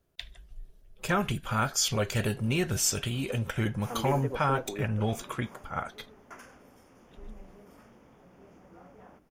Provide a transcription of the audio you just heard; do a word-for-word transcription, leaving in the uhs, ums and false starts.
County parks located near the city include McCollum Park and North Creek Park.